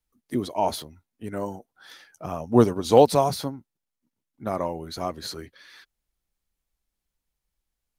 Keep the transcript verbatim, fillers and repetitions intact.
it was awesome. You know, uh, were the results awesome? Not always, obviously.